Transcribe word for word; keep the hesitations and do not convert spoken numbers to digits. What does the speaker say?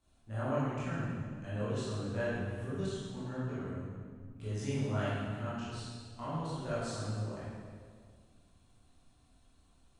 Now, on returning, I noticed on the bed in the furthest corner of the room, Gesine lying unconscious, almost without sign of life.